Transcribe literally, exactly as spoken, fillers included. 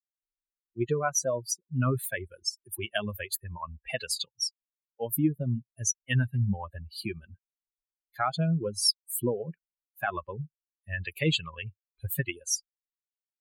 We do ourselves no favours if we elevate them on pedestals, or view them as anything more than human. Cato was flawed, fallible, and occasionally perfidious.